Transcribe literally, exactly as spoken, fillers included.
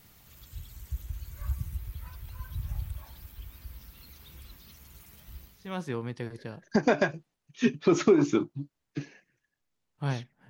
しますよ、めちゃくちゃ。そうですよ。はい。